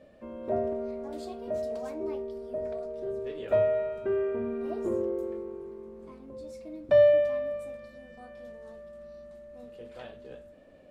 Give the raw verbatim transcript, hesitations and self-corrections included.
I wish I could do one like you look. This video. This? I'm just gonna pretend it's like you looking like. like okay, try it. Do it.